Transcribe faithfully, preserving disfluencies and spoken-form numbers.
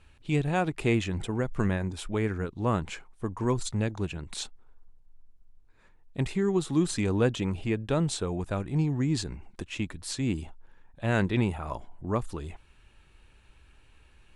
He had had occasion to reprimand this waiter at lunch for gross negligence. And here was Lucy alleging he had done so without any reason that she could see, and anyhow, roughly.